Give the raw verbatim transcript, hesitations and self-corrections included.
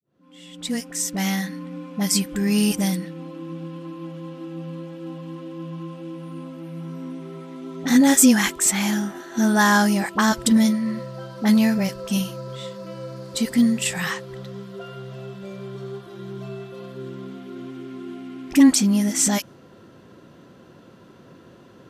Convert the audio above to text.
to expand as you breathe in. And as you exhale, allow your abdomen and your ribcage to contract. Continue the cycle.